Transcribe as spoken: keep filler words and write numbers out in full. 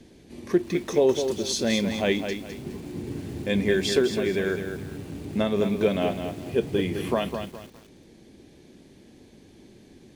pretty close to the same height in here. Certainly they're none of them gonna hit the front